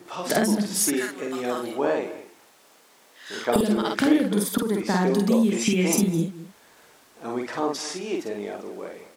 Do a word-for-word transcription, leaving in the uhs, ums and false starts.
possible to see it any other way. ولما أقر الدستور التعددية السياسية and we can't see it any other way.